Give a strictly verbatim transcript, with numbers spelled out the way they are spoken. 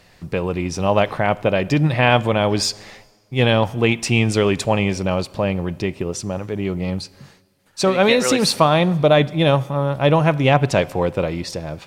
abilities and all that crap that I didn't have when I was, you know, late teens, early twenties, and I was playing a ridiculous amount of video games. So, I mean, it really seems fine, but I, you know, uh, I don't have the appetite for it that I used to have.